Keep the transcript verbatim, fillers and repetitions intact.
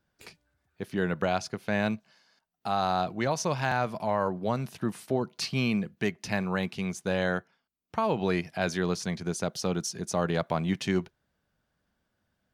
if you're a Nebraska fan. Uh, we also have our one through fourteen Big Ten rankings there. Probably as you're listening to this episode, it's it's already up on YouTube.